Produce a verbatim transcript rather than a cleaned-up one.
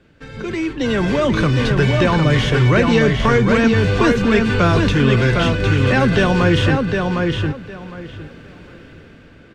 Good evening and welcome to the Dalmatian Radio Program with Rick Bartulovich. Our Dalmatian, our Dalmatian.